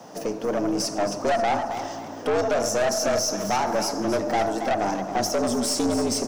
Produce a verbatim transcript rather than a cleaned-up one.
Prefeitura Municipal de Cuiabá, todas essas vagas no mercado de trabalho. Nós temos um Cine Municipal